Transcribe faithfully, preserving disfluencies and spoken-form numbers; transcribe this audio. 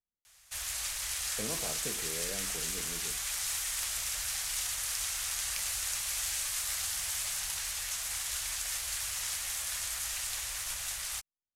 e una parte che è ancora inglese.